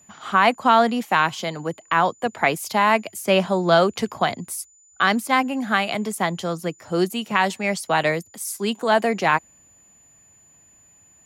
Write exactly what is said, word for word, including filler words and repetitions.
High quality fashion without the price tag. Say hello to Quince. I'm snagging high-end essentials like cozy cashmere sweaters, sleek leather jackets.